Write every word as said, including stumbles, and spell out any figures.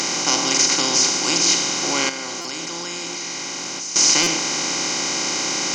public schools which were legally safe